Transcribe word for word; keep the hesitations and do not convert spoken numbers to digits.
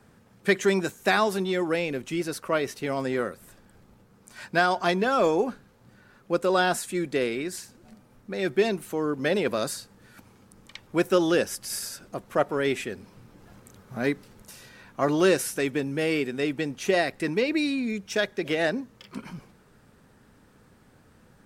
picturing the thousand-year reign of Jesus Christ here on the earth. Now, I know what the last few days may have been for many of us with the lists of preparation, right? Our lists, they've been made and they've been checked and maybe checked again.